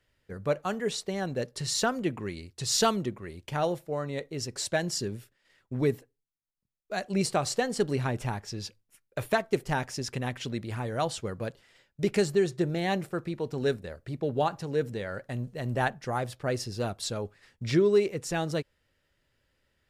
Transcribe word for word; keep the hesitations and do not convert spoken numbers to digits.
But understand that to some degree, to some degree, California is expensive with at least ostensibly high taxes. Effective taxes can actually be higher elsewhere, but because there's demand for people to live there. People want to live there, and, and that drives prices up. So, Julie, it sounds like